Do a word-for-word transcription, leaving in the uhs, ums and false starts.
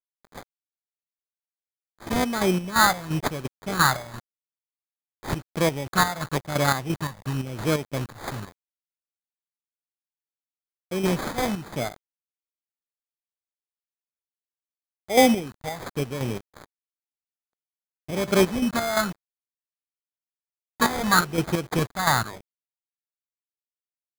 come mai cercare di provocare peccare la vita di Dumnezeu pentru tine. În esență, omul post-evenit reprezintă tema de cercetare